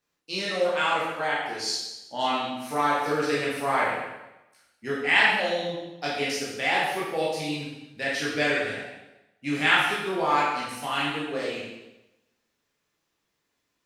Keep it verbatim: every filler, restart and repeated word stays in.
in or out of practice on Friday, Thursday and Friday. You're at home against a bad football team that you're better than. You have to go out and find a way